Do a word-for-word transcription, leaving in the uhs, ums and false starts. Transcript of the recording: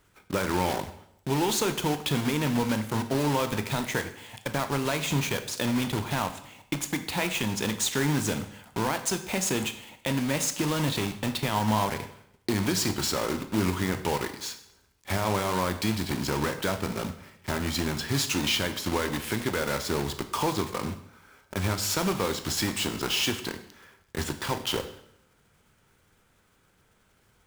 Later on, we'll also talk to men and women from all over the country about relationships and mental health, expectations and extremism, rites of passage and masculinity in Te Ao Māori. In this episode, we're looking at bodies, how our identities are wrapped up in them, how New Zealand's history shapes the way we think about ourselves because of them, and how some of those perceptions are shifting as the culture